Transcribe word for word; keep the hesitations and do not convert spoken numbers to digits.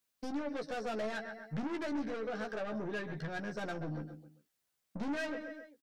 ini अबस्था जानाया बिनि बायदि गेलेग्रा हाग्रामा महिला बिथाङानो जानांगौमोन दिनै